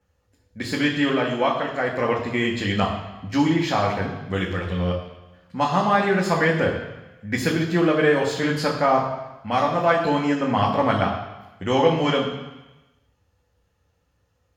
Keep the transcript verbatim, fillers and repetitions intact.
ഡിസബിലിറ്റിയുള്ള യുവാക്കൾക്കായി പ്രവർത്തിക്കുകയും ചെയ്യുന്ന ജൂലി ഷാർട്ടൻ വെളിപ്പെടുത്തുന്നത്. മഹാമാരിയുടെ സമയത്ത് ഡിസബിലിറ്റിയുള്ളവരെ ഓസ്ട്രേലിയൻ സർക്കാർ മറന്നതായി തോന്നിയെന്ന് മാത്രമല്ല, രോഗം മൂലം